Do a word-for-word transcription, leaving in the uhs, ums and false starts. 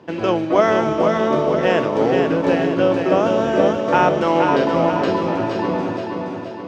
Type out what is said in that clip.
In the world, and older than the blood I've known.